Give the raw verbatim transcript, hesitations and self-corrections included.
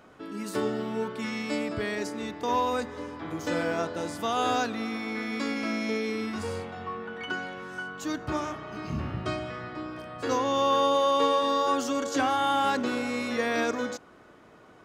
И звуки песни той душе отозвались. Чуть по...